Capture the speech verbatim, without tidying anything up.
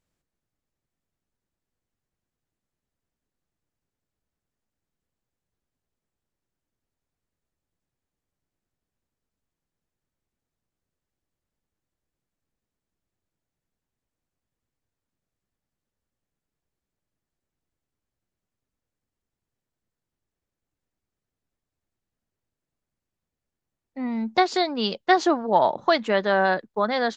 嗯，但是你，但是我会觉得国内的